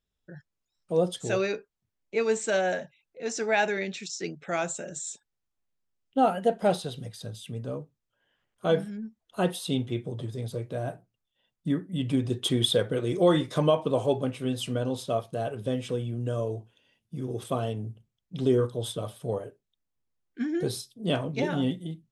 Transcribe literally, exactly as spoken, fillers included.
Oh, that's cool. So it it was a it was a rather interesting process. No, that process makes sense to me, though. I've mm-hmm. I've seen people do things like that. You you do the two separately, or you come up with a whole bunch of instrumental stuff that eventually you know you will find lyrical stuff for it. Because mm-hmm. you know yeah. you, you,